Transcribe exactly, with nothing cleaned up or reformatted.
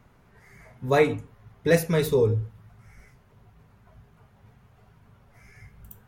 Why, bless my soul!